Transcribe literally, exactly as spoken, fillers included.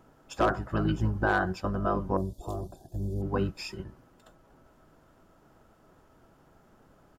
started releasing bands on the Melbourne punk and new wave scene.